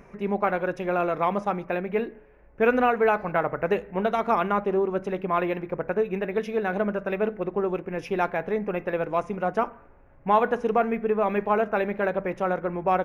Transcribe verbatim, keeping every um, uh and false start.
திமுக நகர செயலாளர் ராமசாமி தலைமையில் பிறந்தநாள் விழா கொண்டாடப்பட்டது. முன்னதாக அண்ணா திருவுருவச் சிலைக்கு மாலை அணிவிக்கப்பட்டது. இந்த நிகழ்ச்சியில் நகரமன்ற தலைவர், பொதுக்குழு உறுப்பினர் ஷீலா கேத்ரின், துணைத் தலைவர் வாசிம் ராஜா, மாவட்ட சிறுபான்மை பிரிவு அமைப்பாளர், தலைமை கழக பேச்சாளர்கள் முபாரக்